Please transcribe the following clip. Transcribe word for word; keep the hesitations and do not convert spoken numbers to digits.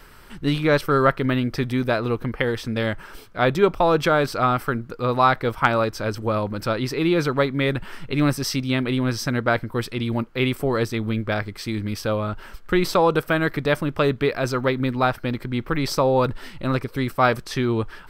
Thank you guys for recommending to do that little comparison there. I do apologize uh, for the lack of highlights as well, but uh, he's eighty as a right mid, eighty-one as a C D M, eighty-one as a center back, and of course eighty-one, eighty-four as a wing back, excuse me. So uh, pretty solid defender, could definitely play a bit as a right mid, left mid. It could be pretty solid in like a three five two